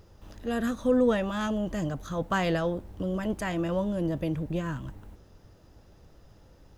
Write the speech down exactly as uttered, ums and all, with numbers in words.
แล้วถ้าเขารวยมากมึงแต่งกับเขาไปแล้วมึงมั่นใจไหมว่าเงินจะเป็นทุกอย่างอะ